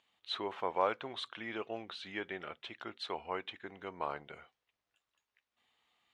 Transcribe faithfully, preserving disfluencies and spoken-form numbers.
Zur Verwaltungsgliederung siehe den Artikel zur heutigen Gemeinde.